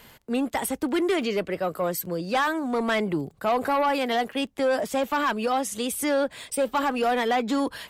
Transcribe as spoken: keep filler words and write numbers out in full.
minta satu benda je daripada kawan-kawan semua, yang memandu. Kawan-kawan yang dalam kereta, saya faham you all selesa, saya faham you all nak laju,